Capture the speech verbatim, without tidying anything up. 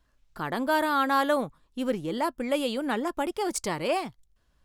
கடன்காரன் ஆனாலும் இவர் எல்லா பிள்ளையையும் நல்லா படிக்க வச்சுட்டாரே!